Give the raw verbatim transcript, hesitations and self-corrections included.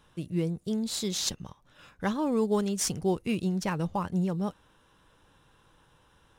原因是什么？然后如果你请过育婴假的话，你有没有